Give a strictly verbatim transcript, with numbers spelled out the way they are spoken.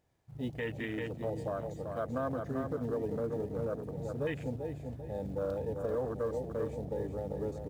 E K Gs, pulse ox. Capnometry couldn't really measure the depth of sedation, and uh, if they overdose the patient, they ran the risk of